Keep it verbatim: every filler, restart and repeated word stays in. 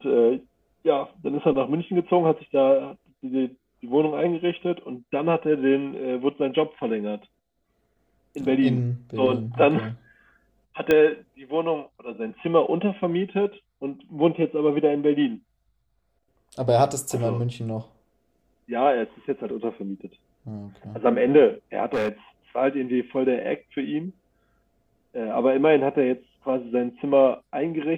äh, ja, dann ist er nach München gezogen, hat sich da die, die Wohnung eingerichtet und dann hat er den, äh, wurde sein Job verlängert. In Berlin. In Berlin. So, und dann okay. hat er die Wohnung oder sein Zimmer untervermietet und wohnt jetzt aber wieder in Berlin. Aber er hat das Zimmer also, in München noch. Ja, er ist jetzt halt untervermietet. Okay. Also am Ende, er hat ja jetzt, es war halt irgendwie voll der Act für ihn, äh, aber immerhin hat er jetzt quasi sein Zimmer eingerichtet